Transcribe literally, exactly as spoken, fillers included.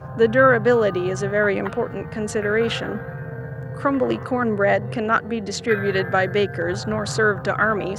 The durability is a very important consideration. Crumbly cornbread cannot be distributed by bakers nor served to armies.